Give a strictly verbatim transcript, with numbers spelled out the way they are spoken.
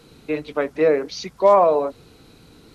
que a gente vai ter, psicólogo,